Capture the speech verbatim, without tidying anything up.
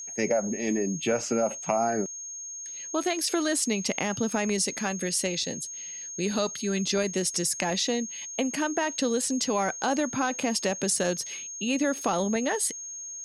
I think I'm in in just enough time. Well, thanks for listening to Amplify Music Conversations. We hope you enjoyed this discussion and come back to listen to our other podcast episodes, either following us